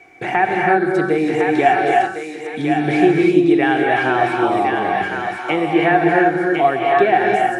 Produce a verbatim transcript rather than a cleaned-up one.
haven't heard of today's guest, you may need to get out of the house. And if you haven't heard of our guest,